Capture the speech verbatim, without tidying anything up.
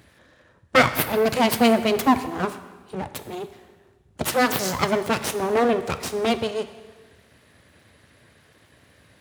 But in the case we have been talking of, he looked at me, the chances of infection or non-infection may be